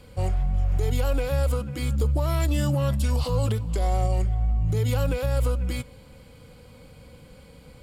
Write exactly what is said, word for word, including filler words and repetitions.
Baby, I'll never be the one you want to hold it down. Baby, I'll never be